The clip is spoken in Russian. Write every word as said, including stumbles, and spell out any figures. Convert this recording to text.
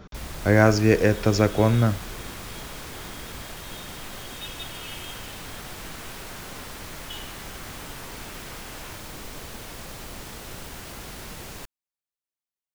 Разве это законно?